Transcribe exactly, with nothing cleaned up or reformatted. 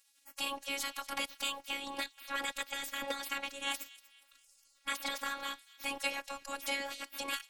研究者と個別研究員の島田達也さんのおしゃべりです。那城さんはせんきゅうひゃくごじゅうはちねん